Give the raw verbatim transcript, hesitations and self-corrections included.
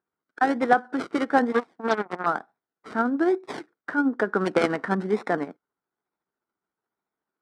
あれでラップしてる感じです。なのでまあ、サンドイッチ感覚みたいな感じですかね。